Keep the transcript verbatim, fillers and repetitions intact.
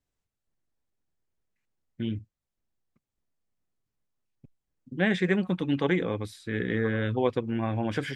مم. ماشي، دي ممكن تكون طريقة، بس آه، هو طب ما هو ما شافش